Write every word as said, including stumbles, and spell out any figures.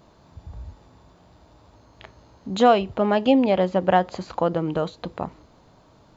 джой помоги мне разобраться с кодом доступа